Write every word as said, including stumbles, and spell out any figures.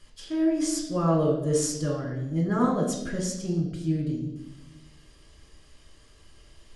Cherry swallowed this story in all its pristine beauty.